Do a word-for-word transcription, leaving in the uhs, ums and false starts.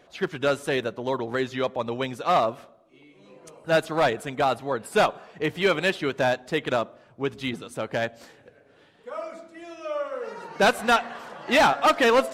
Scripture does say that the Lord will raise you up on the wings of. That's right. It's in God's word. So if you have an issue with that, take it up with Jesus, okay? Go Steelers! That's not, yeah, okay, let's